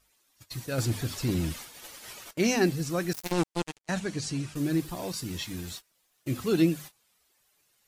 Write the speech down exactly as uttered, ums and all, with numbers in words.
two thousand fifteen. And his legacy included advocacy for many policy issues, including